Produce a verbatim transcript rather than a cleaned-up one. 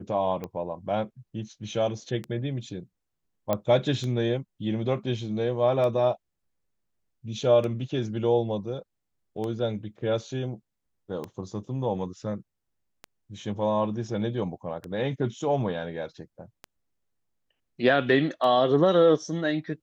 kötü ağrı falan. Ben hiç diş ağrısı çekmediğim için. Bak kaç yaşındayım? yirmi dört yaşındayım. Hala da diş ağrım bir kez bile olmadı. O yüzden bir kıyas şeyim ya, fırsatım da olmadı. Sen dişin falan ağrıdıysa ne diyorsun bu konu hakkında? En kötüsü o mu yani gerçekten? Ya benim ağrılar arasında en kötü